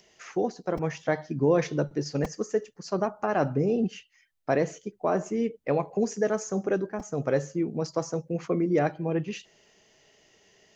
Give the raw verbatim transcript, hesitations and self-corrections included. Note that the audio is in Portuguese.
esforço para mostrar que gosta da pessoa, né? Se você, tipo, só dá parabéns, parece que quase é uma consideração por educação, parece uma situação com um familiar que mora distante.